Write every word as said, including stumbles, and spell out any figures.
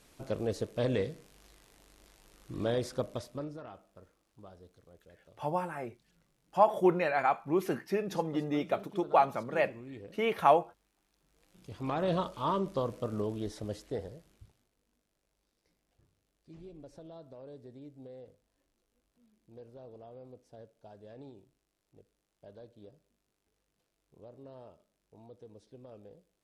करने से पहले मैं इसका पस मंजर आप पर वाज़े करना चाहता हूं เพราะว่าอะไรเพราะคุณเนี่ยนะครับรู้สึกชื่นชมยินดีกับทุกๆความสำเร็จที่เขาकि हमारे यहाँ आम तौर पर लोग ये समझते हैं कि ये मसला दौरे जदीद में मिर्ज़ा गुलाम अहमद साहब कादियानी ने पैदा किया वरना उम्मत मुस्लिमा में